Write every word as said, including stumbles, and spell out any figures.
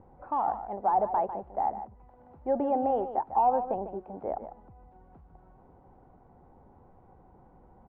car and ride a bike instead. You'll be amazed at all the things you can do.